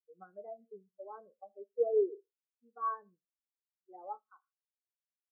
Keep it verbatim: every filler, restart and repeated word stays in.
หนูมาไม่ได้จริงๆเพราะว่าหนูต้องไปช่วยที่บ้านแล้วอะค่ะ